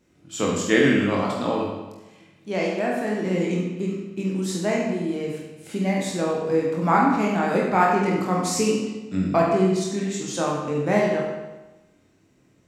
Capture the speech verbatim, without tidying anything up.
som skatteyder resten af året? Ja, i hvert fald en, en, en usædvanlig finanslov på mange planer, og jo ikke bare det, den kom sent, mm. og det skyldes jo så valget.